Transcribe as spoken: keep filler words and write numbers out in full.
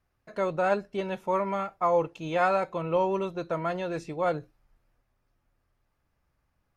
La caudal tiene forma ahorquillada con lóbulos de tamaño desigual.